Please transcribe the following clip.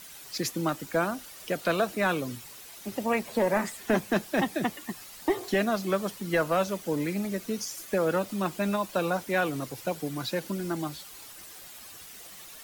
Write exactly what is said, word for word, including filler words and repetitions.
συστηματικά και από τα λάθη άλλων. Είστε πολύ τυχερός. Και ένας λόγος που διαβάζω πολύ είναι γιατί έτσι θεωρώ ότι μαθαίνω από τα λάθη άλλων, από αυτά που μας έχουν να μας